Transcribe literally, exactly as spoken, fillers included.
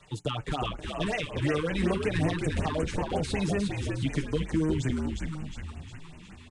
dot com. And hey, if you're already looking ahead to college football season, you can book your rooms.